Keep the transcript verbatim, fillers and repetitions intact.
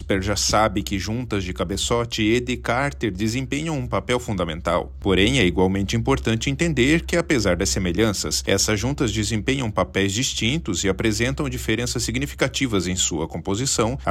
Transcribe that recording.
Casper já sabe que juntas de cabeçote, Ed e Carter desempenham um papel fundamental. Porém, é igualmente importante entender que, apesar das semelhanças, essas juntas desempenham papéis distintos e apresentam diferenças significativas em sua composição,